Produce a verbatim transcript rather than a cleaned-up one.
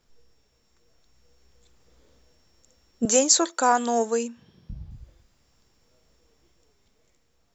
день сурка новый